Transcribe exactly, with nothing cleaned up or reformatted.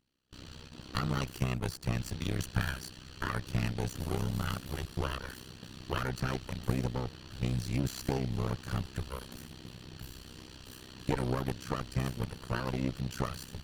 Unlike canvas tents of years past, our canvas will not leak water. Watertight and breathable means you stay more comfortable. Get a rugged truck tent with a quality you can trust.